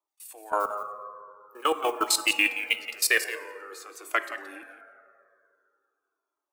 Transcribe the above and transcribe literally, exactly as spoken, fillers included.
for no motor speed, you need to stay stable, so it's effectively